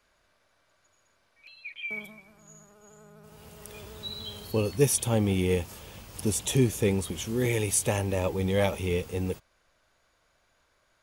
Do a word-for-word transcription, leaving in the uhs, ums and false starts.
Well, at this time of year, there's two things which really stand out when you're out here in the